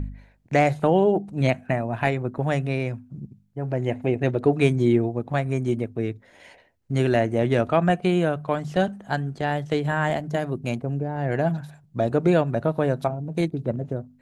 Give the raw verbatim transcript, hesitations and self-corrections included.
Đa số nhạc nào mà hay mình cũng hay nghe, nhưng mà nhạc Việt thì mình cũng nghe nhiều, mình cũng hay nghe nhiều nhạc Việt. Như là dạo giờ có mấy cái ờ, concert anh trai Say Hi, anh trai vượt ngàn chông gai rồi đó, bạn có biết không, bạn có coi giờ coi mấy cái chương trình đó chưa?